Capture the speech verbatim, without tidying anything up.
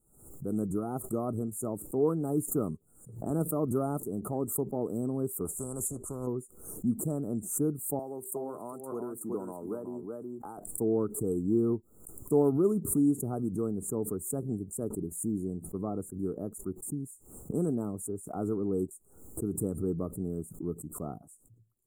than the draft god himself, Thor Nystrom, N F L draft and college football analyst for Fantasy Pros. You can and should follow Thor on Twitter if you don't already, at Thor K U. Thor, really pleased to have you join the show for a second consecutive season to provide us with your expertise and analysis as it relates to the Tampa Bay Buccaneers rookie class.